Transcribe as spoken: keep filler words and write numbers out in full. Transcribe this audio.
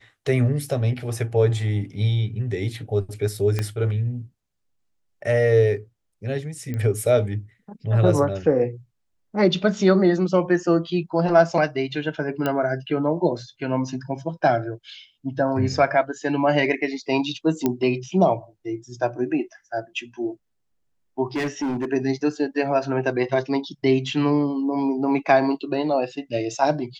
Tem uns também que você pode ir em date com outras pessoas, isso pra mim é inadmissível, sabe? Num Eu boto relacionamento. fé. É, tipo assim, eu mesmo sou uma pessoa que, com relação a date, eu já falei com meu namorado que eu não gosto, que eu não me sinto confortável. Então, isso Hum. acaba sendo uma regra que a gente tem de, tipo assim, dates não, dates está proibido, sabe? Tipo, porque, assim, independente de eu ser- ter um relacionamento aberto, eu acho também que date não, não, não me cai muito bem, não, essa ideia, sabe?